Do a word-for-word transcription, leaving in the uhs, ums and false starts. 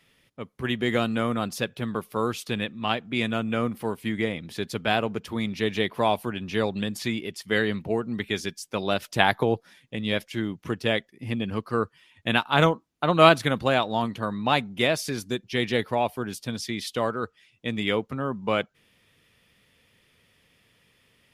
a pretty big unknown on September first, and it might be an unknown for a few games. It's a battle between J J Crawford and Gerald Mincey. It's very important because it's the left tackle, and you have to protect Hendon Hooker. And I don't I don't know how it's going to play out long-term. My guess is that J J Crawford is Tennessee's starter in the opener, but